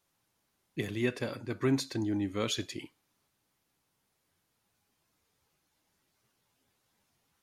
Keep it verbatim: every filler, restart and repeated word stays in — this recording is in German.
Er lehrte an der Princeton University.